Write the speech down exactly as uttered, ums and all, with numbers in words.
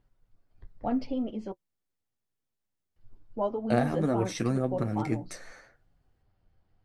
One team is a while the لا يا winners عم، انا advance to برشلوني the غصبا عني جدا. quarterfinals.